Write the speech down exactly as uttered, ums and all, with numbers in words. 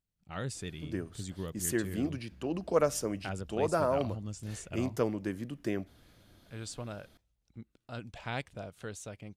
Deus, e servindo de todo o coração e de toda a alma, então, no devido tempo,